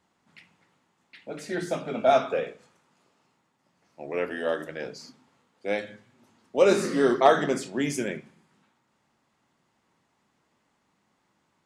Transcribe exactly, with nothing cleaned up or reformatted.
Let's hear something about Dave, or whatever your argument is. Okay? What is your argument's reasoning?